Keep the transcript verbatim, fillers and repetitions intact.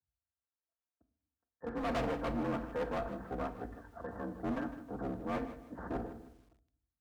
Es una variedad muy más seca en Sudáfrica, Argentina, Uruguay y Chile.